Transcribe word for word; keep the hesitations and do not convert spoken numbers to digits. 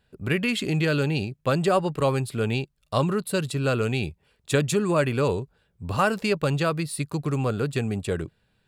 British ఇండియాలోని పంజాబు ప్రావిన్స్లోని అమృత్సర్ జిల్లాలోని ఛజుల్వాడిలో భారతీయ పంజాబీ సిక్కు కుటుంబంలో జన్మించాడు.